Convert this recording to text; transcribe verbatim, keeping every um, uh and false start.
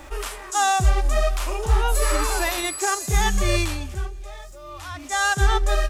Oh, you say you come get me. So I got up and